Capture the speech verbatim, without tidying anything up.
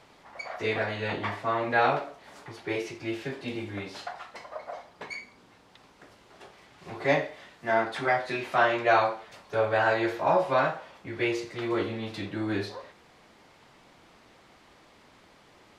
theta that you found out is basically fifty degrees. Okay, now to actually find out the value of alpha, you basically what you need to do is